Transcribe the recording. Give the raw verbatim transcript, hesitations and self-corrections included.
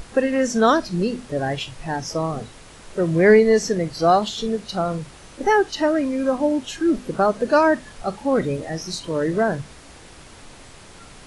But it is not meet that I should pass on, from weariness and exhaustion of tongue, without telling you the whole truth about the guard, according as the story runs.